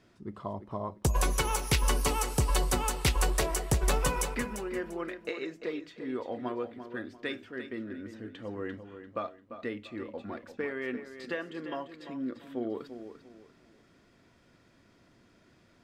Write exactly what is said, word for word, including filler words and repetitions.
to the car park. Good morning everyone, it is day two of my work experience, day three of being in this hotel room, but day two of my experience. Today I'm doing marketing for